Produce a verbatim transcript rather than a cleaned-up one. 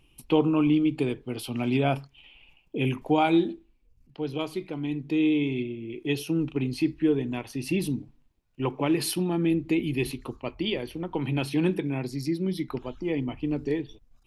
trastorno límite de personalidad, el cual pues básicamente es un principio de narcisismo, lo cual es sumamente, y de psicopatía, es una combinación entre narcisismo y psicopatía, imagínate eso.